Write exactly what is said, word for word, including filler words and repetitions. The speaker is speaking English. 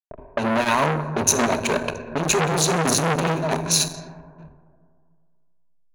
And now, it's electric. Introducing Z P X.